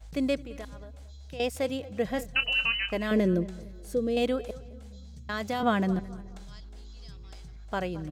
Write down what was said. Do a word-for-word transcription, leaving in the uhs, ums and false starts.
ത്തിന്റെ പിതാവ് കേസരി ബൃഹസ്പതിയുടെ മകനാണെന്നും സുമേരു രാജാവാണെന്നും പറയുന്നു.